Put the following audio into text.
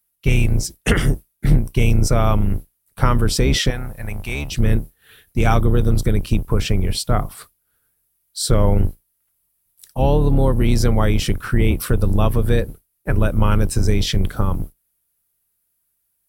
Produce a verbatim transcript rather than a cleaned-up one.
gains gains um, conversation and engagement, the algorithm's going to keep pushing your stuff. So all the more reason why you should create for the love of it and let monetization come.